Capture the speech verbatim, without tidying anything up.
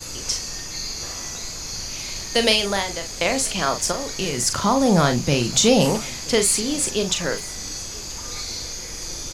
The Mainland Affairs Council is calling on Beijing to cease inter-